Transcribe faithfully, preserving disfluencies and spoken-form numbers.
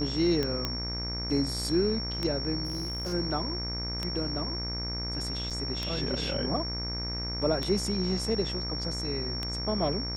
J'ai euh, des œufs qui avaient mis un an, plus d'un an. Ça, c'est, c'est des, aïe, chez les aïe, Chinois. Aïe. Voilà, j'ai essayé, j'essaie des choses comme ça, c'est, c'est pas mal.